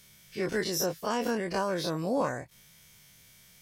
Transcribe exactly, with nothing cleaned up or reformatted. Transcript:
Your purchase of five hundred dollars or more